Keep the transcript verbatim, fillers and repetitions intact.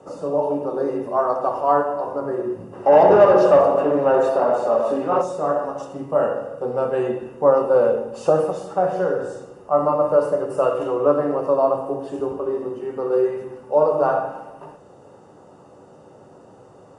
to what we believe are at the heart of maybe all the other stuff, including lifestyle stuff. So you've got to start much deeper than maybe where the surface pressures are manifesting itself. You know, living with a lot of folks who don't believe what you believe, all of that.